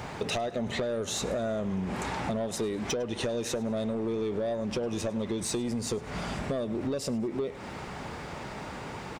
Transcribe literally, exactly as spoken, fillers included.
attacking players, um, and obviously Georgie Kelly's someone I know really well, and Georgie's having a good season. So, no, listen, we. we